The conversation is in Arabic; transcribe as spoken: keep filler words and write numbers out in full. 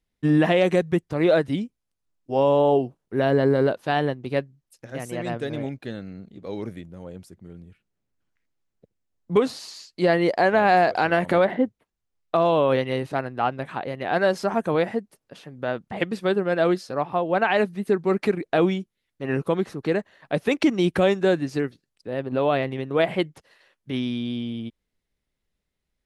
اللي هي جت بالطريقة دي. واو، لا لا لا لا فعلا بجد. تحس يعني مين انا تاني م- ممكن يبقى worthy ان هو يمسك ميولنير؟ بس يعني ما انا فكرتش في انا الموضوع ده. كواحد، اه يعني فعلا ده عندك حق. يعني انا الصراحه كواحد عشان ب- بحب سبايدر مان قوي الصراحه، وانا عارف بيتر باركر قوي من الكوميكس وكده. I think ان he kinda deserves it. فاهم اللي هو يعني من واحد بي